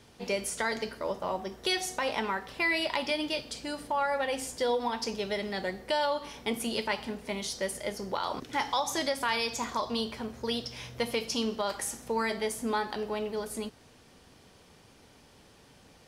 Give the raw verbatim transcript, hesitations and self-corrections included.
I did start The Girl with All the Gifts by M R Carey. I didn't get too far, but I still want to give it another go and see if I can finish this as well. I also decided to help me complete the fifteen books for this month. I'm going to be listening